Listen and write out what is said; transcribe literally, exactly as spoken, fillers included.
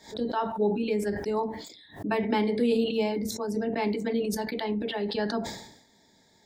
तो, तो आप वो भी ले सकते हो, बट मैंने तो यही लिया है डिस्पोजेबल पैंटीज़। मैंने लिज़ा के टाइम पे ट्राई किया था,